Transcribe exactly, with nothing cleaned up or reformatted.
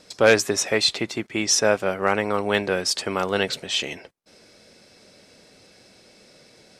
Expose this H T T P server running on Windows to my Linux machine.